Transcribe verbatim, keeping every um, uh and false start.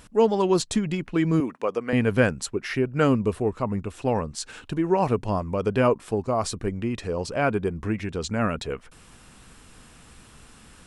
Romola was too deeply moved by the main events which she had known before coming to Florence to be wrought upon by the doubtful gossiping details added in Brigida's narrative.